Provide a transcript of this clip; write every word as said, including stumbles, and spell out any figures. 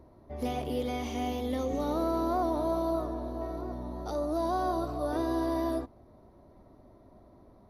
La ilaha illallah, Allahu Akbar.